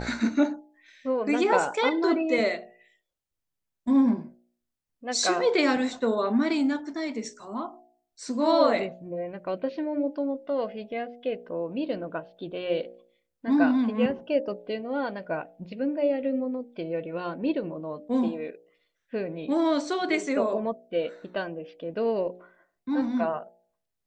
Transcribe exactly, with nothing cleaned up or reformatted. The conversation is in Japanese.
そう、フィギュアスケートって、うん。趣味でやる人はあんまりいなくないですか？すごい。そうですね。なんか私ももともとフィギュアスケートを見るのが好きで、なんかフィギュアスケートっていうのは、なんか自分がやるものっていうよりは見るものっていう風にそうですよ思っていたんですけど、なんか